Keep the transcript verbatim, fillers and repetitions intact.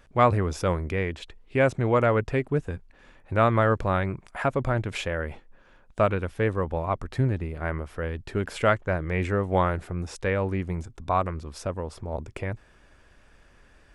While he was so engaged, he asked me what I would take with it, and on my replying, half a pint of sherry, thought it a favorable opportunity, I am afraid, to extract that measure of wine from the stale leavings at the bottoms of several small decanters.